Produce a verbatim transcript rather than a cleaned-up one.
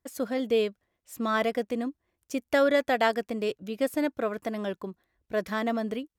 സുഹെൽദേവ് സ്മാരകത്തിനും ചിത്തൗര തടാകത്തിന്റെ വികസന പ്രവർത്തനങ്ങൾക്കും പ്രധാനമന്ത്രി